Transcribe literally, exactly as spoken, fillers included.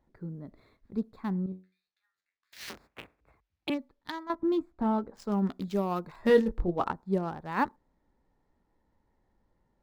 kunden. För det kan ju... Ett annat misstag som jag höll på att göra